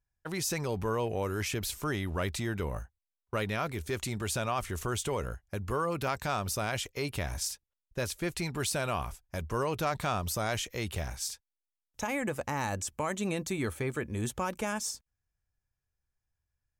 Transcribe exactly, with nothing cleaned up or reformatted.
Every single Burrow order ships free right to your door. Right now, get fifteen percent off your first order at burrow.com slash ACAST. That's fifteen percent off at burrow.com slash ACAST. Tired of ads barging into your favorite news podcasts?